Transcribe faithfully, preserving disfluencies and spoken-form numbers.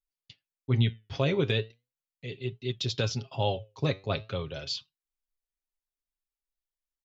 when you play with it, it, it, it just doesn't all click like Go does.